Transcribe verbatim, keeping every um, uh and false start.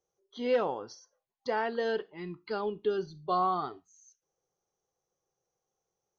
Chaos: Tyler encounters Barnes.